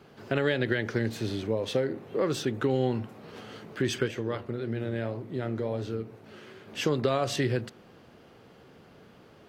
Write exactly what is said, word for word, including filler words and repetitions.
and around the ground clearances as well. So obviously Gawn, pretty special ruckman at the minute. Our young guys are. Sean Darcy had